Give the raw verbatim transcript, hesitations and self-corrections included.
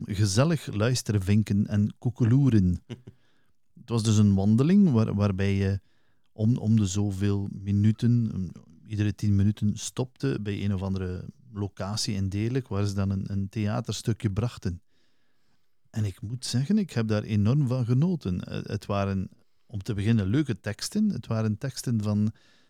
gezellig luistervinken en koekeloeren. Het was dus een wandeling waar, waarbij je om, om de zoveel minuten, iedere tien minuten, stopte bij een of andere locatie in Deerlijk, waar ze dan een, een theaterstukje brachten. En ik moet zeggen, ik heb daar enorm van genoten. Het waren, om te beginnen, leuke teksten. Het waren teksten van